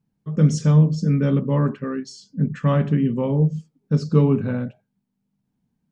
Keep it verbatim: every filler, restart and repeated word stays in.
lock themselves in their laboratories and try to evolve as Gold had.